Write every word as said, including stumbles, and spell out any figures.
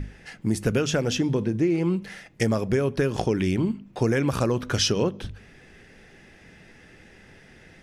מסתבר שאנשים בודדים הם הרבה יותר חולים, כולל מחלות קשות,